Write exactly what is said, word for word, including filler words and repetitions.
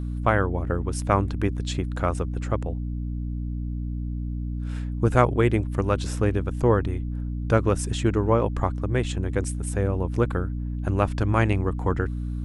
firewater was found to be the chief cause of the trouble. Without waiting for legislative authority, Douglas issued a royal proclamation against the sale of liquor and left a mining recorder